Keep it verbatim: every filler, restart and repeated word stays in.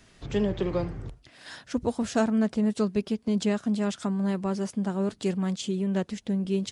жөнөтүлгөн. Шопохов шаарына темир жол бекетине жакын жайгашкан мунай базасындагы өрт жыйырманчы июнда түштөн кийин